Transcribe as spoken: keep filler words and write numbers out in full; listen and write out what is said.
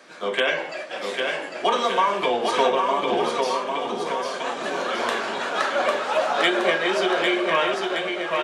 Okay? Okay? What are the Mongols called? Mongols called? And is it any?